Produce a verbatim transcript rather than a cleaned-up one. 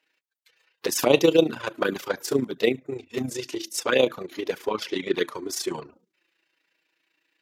Des Weiteren hat meine Fraktion Bedenken hinsichtlich zweier konkreter Vorschläge der Kommission.